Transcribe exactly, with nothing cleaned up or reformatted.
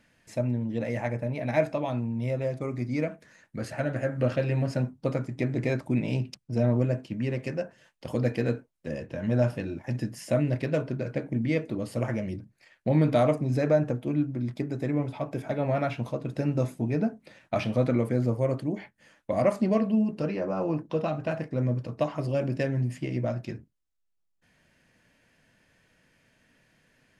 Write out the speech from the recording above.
سمن من غير اي حاجه تانية. انا عارف طبعا ان هي ليها طرق كتيره، بس انا بحب اخلي مثلا قطعه الكبده كده تكون ايه زي ما بقول لك كبيره كده، تاخدها كده ت- تعملها في حته السمنه كده وتبدا تاكل بيها، بتبقى الصراحه جميله. المهم انت عرفني ازاي بقى، انت بتقول بالكبده تقريبا بتحط في حاجه معينه عشان خاطر تنضف وكده، عشان خاطر لو فيها زفاره تروح. وعرفني برضو الطريقه بقى، والقطع بتاعتك لما بتقطعها صغير بتعمل فيها ايه بعد كده؟